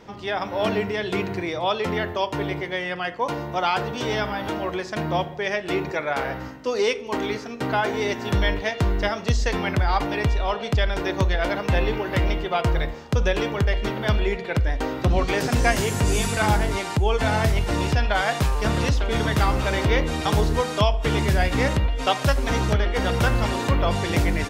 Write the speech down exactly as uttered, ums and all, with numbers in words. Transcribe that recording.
किया हम all India lead करिए, ऑल इंडिया टॉप पे लेके गए ए एम आई को, और आज भी ए एम आई में मॉड्यूलेशन टॉप पे है, लीड कर रहा है। तो एक मॉड्यूलेशन का ये अचीवमेंट है, चाहे हम जिस सेगमेंट में, आप मेरे और भी चैनल देखोगे, अगर हम दिल्ली पॉलिटेक्निक की बात करें तो दिल्ली पॉलिटेक्निक में हम लीड करते हैं। तो मॉड्यूलेशन का एक एम रहा है, एक गोल रहा है, एक मिशन रहा है कि हम जिस फील्ड में काम करेंगे हम उसको टॉप पे लेके जाएंगे। तब तक नहीं छोड़ेंगे जब तक हम उसको टॉप पे लेके नहीं